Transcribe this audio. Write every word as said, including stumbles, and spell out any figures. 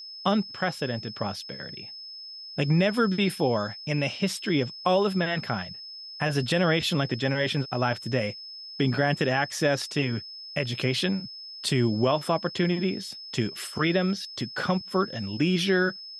unprecedented prosperity. Like never before in the history of all of mankind has a generation like the generations alive today been granted access to education, to wealth opportunities, to freedoms, to comfort and leisure,